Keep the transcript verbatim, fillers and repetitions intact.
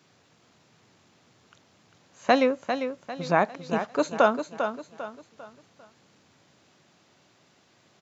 салют, салют, салют, жак и кусто.